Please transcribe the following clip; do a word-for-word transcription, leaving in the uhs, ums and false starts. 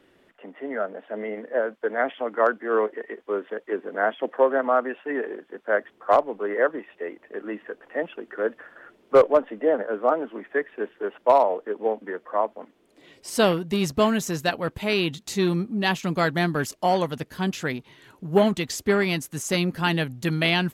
continue on this. I mean, uh, the National Guard Bureau it, it was is a national program, obviously. It affects probably every state, at least it potentially could. But once again, as long as we fix this this fall, it won't be a problem. So these bonuses that were paid to National Guard members all over the country won't experience the same kind of demand